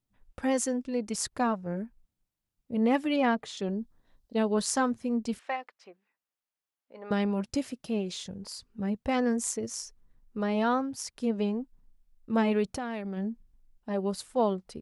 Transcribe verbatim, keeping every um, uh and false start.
presently discover in every action there was something defective in my mortifications, my penances, my almsgiving, my retirement. I was faulty.